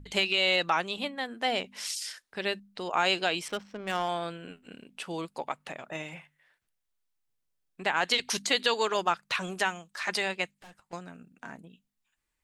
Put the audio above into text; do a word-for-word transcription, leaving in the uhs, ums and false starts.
되게 많이 했는데, 그래도 아이가 있었으면 좋을 것 같아요. 예. 근데 아직 구체적으로 막 당장 가져야겠다, 그거는 아니.